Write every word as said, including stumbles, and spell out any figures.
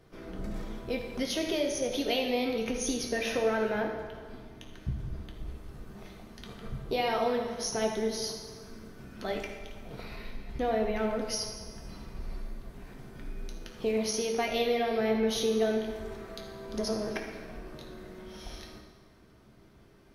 It, the trick is, if you aim in, you can see special around the map. Yeah, only snipers. Like, no way beyond works. Here, see if I aim in on my machine gun, it doesn't work.